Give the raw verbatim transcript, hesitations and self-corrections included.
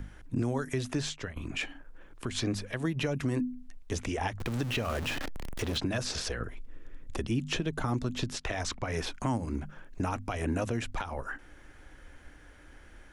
Nor is this strange, for since every judgment is the act of the judge, it is necessary that each should accomplish its task by his own, not by another's power.